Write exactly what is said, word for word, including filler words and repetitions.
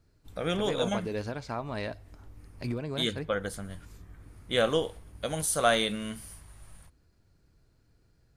Tapi lu Tapi emang pada dasarnya sama ya. Eh gimana gimana? Iya, sorry. Pada dasarnya. Iya, lu emang selain